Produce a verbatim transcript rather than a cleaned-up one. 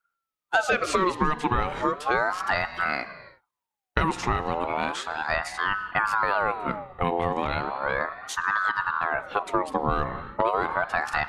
This episode is brought to you by Hotel Stanley. I was traveling in the nation in America, and I learned that everywhere. So I had to across the world. Hotel Stanley.